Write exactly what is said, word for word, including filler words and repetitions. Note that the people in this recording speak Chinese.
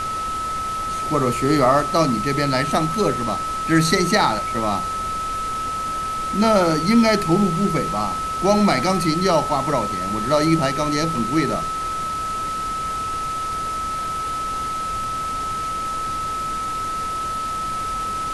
或者学员到你这边来上课是吧？这是线下的是吧？那应该投入不菲吧？光买钢琴就要花不少钱，我知道一台钢琴很贵的。